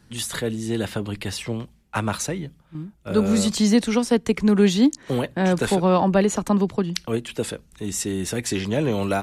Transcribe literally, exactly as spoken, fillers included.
industrialiser la fabrication à Marseille. Mmh. Donc euh... vous utilisez toujours cette technologie ouais, euh, pour euh, emballer certains de vos produits. Oui, tout à fait. Et c'est, c'est vrai que c'est génial et on l'a